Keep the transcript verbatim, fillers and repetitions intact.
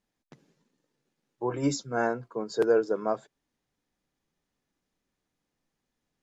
Policeman considers the Mafia.